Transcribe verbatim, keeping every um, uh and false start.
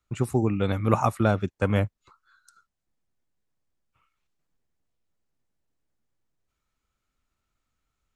نشوفوا اللي نعمله حفلة في التمام.